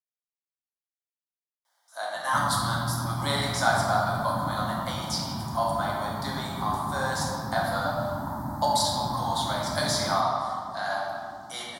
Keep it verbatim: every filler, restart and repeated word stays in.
An announcement that we're really excited about that we've got coming on the eighteenth of May. We're doing our first ever obstacle course race, O C R, uh, in